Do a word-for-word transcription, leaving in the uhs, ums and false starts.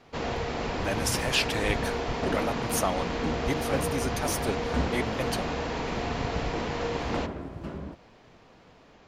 Nenn es Hashtag oder Lattenzaun. Jedenfalls diese Taste neben Enter.